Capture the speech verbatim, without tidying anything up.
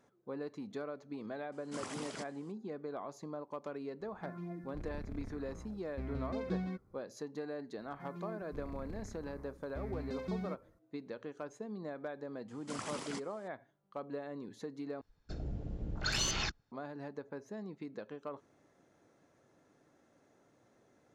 والتي جرت بملعب المدينة التعليمية بالعاصمة القطرية الدوحة، وانتهت بثلاثية دون رد. وسجل الجناح الطائر آدم وناس الهدف الأول للخضر في الدقيقة الثامنة بعد مجهود فردي رائع، قبل أن يسجل معه الهدف الثاني في الدقيقة